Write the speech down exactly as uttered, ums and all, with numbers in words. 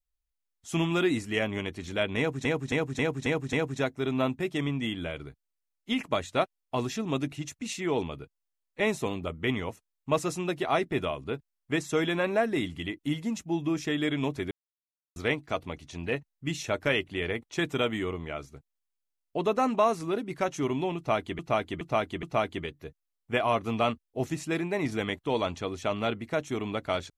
Sunumları izleyen yöneticiler ne yapacağını yapacağını yapacağını yapacağını yapacağını yapacaklarından pek emin değillerdi. İlk başta alışılmadık hiçbir şey olmadı. En sonunda Benioff masasındaki iPad'i aldı ve söylenenlerle ilgili ilginç bulduğu şeyleri not edip renk katmak için de bir şaka ekleyerek Chatter'a bir yorum yazdı. Odadan bazıları birkaç yorumla onu takip takip takip takip etti ve ardından ofislerinden izlemekte olan çalışanlar birkaç yorumla karşı